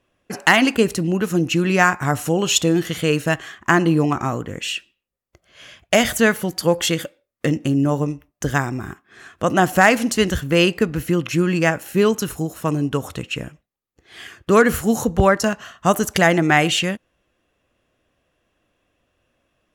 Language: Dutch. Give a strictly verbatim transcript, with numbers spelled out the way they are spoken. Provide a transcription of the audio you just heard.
Uiteindelijk heeft de moeder van Julia haar volle steun gegeven aan de jonge ouders. Echter voltrok zich een enorm drama, want na vijfentwintig weken beviel Julia veel te vroeg van een dochtertje. Door de vroeggeboorte had het kleine meisje